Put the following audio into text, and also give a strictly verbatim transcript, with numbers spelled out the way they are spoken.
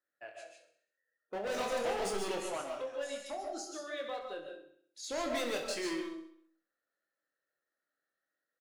But when something that was a little funny. But when he told the story about the sword being the two,